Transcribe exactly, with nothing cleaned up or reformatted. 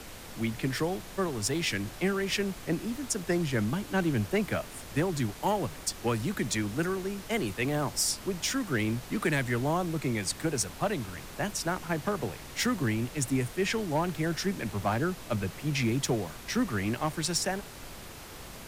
weed control, fertilization, aeration, and even some things you might not even think of. They'll do all of it, while you could do literally anything else. With TruGreen, you can have your lawn looking as good as a putting green. That's not hyperbole. TruGreen is the official lawn care treatment provider of the P G A Tour. TruGreen offers a sanitary